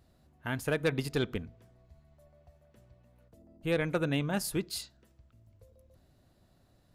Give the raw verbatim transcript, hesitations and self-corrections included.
and select the digital pin. Here enter the name as switch